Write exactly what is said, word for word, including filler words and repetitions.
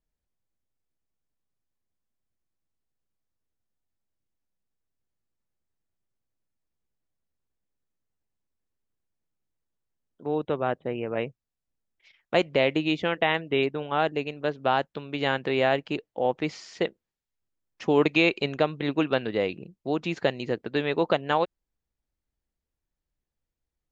वो तो बात सही है भाई। भाई डेडिकेशन टाइम दे दूंगा, लेकिन बस बात तुम भी जानते हो यार कि ऑफिस से छोड़ के इनकम बिल्कुल बंद हो जाएगी, वो चीज कर नहीं सकता, तो मेरे को करना होगा।